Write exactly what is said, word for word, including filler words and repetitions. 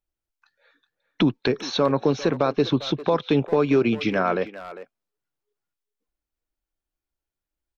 Tutte sono conservate sul supporto in cuoio originale.